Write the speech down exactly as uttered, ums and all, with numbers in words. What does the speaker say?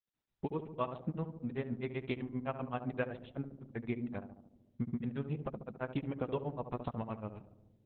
ਉਸ ਬਾਸ ਨੂੰ ਮੇਰੇ ਕਿ ਮੇਰਾ ਮਨ ਨਿਰਾਸ਼ਾ ਲੱਗੇ ਗਿਆ। ਮੈਨੂੰ ਨਹੀਂ ਪਤਾ ਕਿ ਮੈਂ ਕਦੋਂ ਵਾਪਸ ਆਵਾਂਗਾ।